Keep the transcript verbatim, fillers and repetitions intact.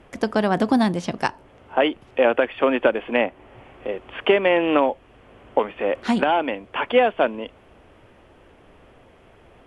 くところはどこなんでしょうか。はい、えー、私本日はですね、えー、つけ麺のお店、はい、ラーメン竹屋さんに